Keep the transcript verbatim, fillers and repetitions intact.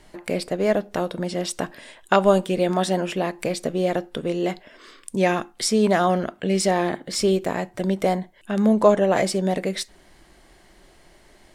lääkkeistä vierottautumisesta, avoin kirja masennuslääkkeistä vierottuville. Ja siinä on lisää siitä, että miten mun kohdalla esimerkiksi